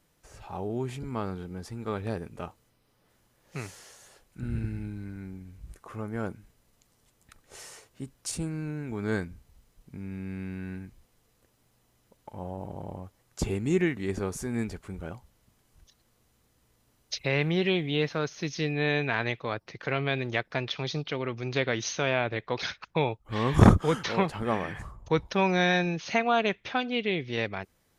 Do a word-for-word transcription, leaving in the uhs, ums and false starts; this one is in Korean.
사오십만 원 주면 생각을 해야 된다. 음. 음 그러면 이 친구는 음 어, 재미를 위해서 쓰는 제품인가요? 재미를 위해서 쓰지는 않을 것 같아. 그러면은 약간 정신적으로 문제가 있어야 될 것 같고, 어? 어, 보통, 잠깐만. 보통은 생활의 편의를 위해 많이.